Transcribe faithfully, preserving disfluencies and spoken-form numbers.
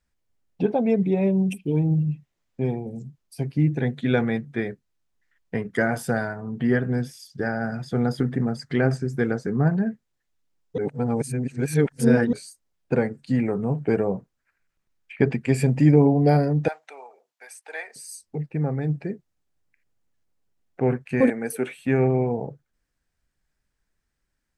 Yo también bien, estoy eh, pues aquí tranquilamente en casa. Un viernes ya son las últimas clases de la semana. Pero bueno, a veces en mi clase, o sea, es tranquilo, ¿no? Pero fíjate que he sentido una, un tanto de estrés últimamente porque Por- me surgió